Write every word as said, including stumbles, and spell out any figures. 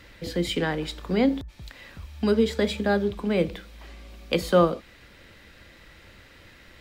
Selecionar este documento. Uma vez selecionado o documento, é só